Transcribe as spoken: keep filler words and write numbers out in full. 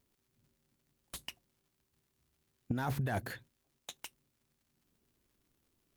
NAFDAC